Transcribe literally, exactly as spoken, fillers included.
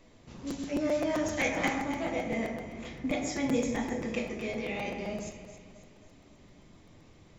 Yeah, yes, I, I forgot that the, that's when they started to get together, right, guys?